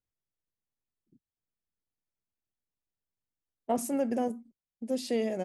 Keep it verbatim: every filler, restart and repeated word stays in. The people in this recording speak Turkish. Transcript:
Aslında biraz da şey herhalde.